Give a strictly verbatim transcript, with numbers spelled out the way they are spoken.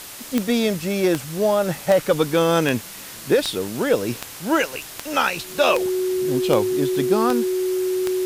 fifty B M G is one heck of a gun, and this is a really, really nice doe. And so, is the gun